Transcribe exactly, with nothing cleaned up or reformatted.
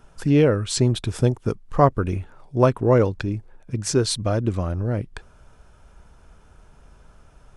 Thiers seems to think that property, like royalty, exists by divine right.